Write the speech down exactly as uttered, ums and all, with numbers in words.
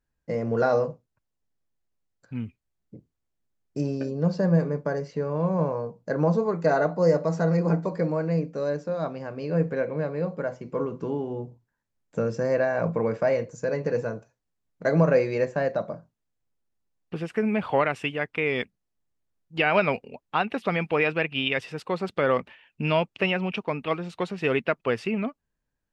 emulado. Mm. Y no sé, me, me pareció hermoso porque ahora podía pasarme igual Pokémon y todo eso a mis amigos y pelear con mis amigos, pero así por Bluetooth. Entonces era, o por Wi-Fi, entonces era interesante. Era como revivir esa etapa. Pues es que es mejor así, ya que ya, bueno, antes también podías ver guías y esas cosas, pero no tenías mucho control de esas cosas y ahorita pues sí, ¿no?